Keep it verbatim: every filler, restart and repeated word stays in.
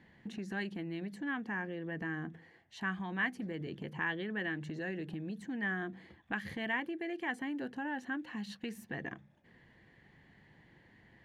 چیزایی که نمیتونم تغییر بدم، شهامتی بده که تغییر بدم چیزایی رو که میتونم و خردی بده که اصلا این دوتا رو از هم تشخیص بدم.